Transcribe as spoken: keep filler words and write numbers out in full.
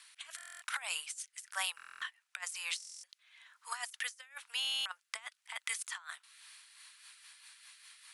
Heaven praise, exclaimed Brazierson, who has preserved me from death at this time.